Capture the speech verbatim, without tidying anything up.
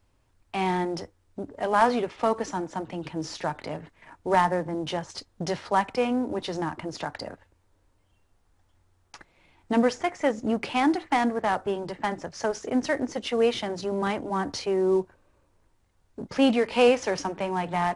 and allows you to focus on something constructive rather than just deflecting, which is not constructive. Number six is you can defend without being defensive. So in certain situations, you might want to plead your case or something like that,